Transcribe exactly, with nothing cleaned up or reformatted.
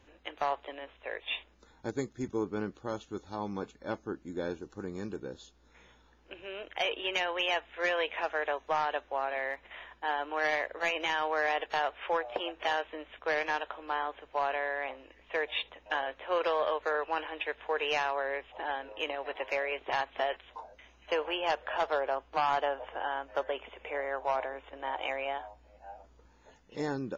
involved in this search. I think people have been impressed with how much effort you guys are putting into this. Mm-hmm. I, you know, we have really covered a lot of water. Um, we're right now we're at about fourteen thousand square nautical miles of water, and searched uh, total over one hundred forty hours. Um, you know, with the various assets. So we have covered a lot of um, the Lake Superior waters in that area. And